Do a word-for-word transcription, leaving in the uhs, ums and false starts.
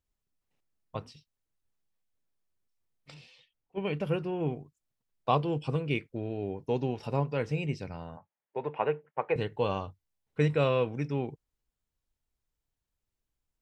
맞지? 그러면 일단 그래도 나도 받은 게 있고 너도 다다음 달 생일이잖아. 너도 받을 받게 될 거야. 그러니까 우리도